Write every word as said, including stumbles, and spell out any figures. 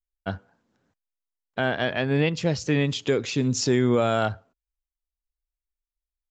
Uh, and an interesting introduction to uh,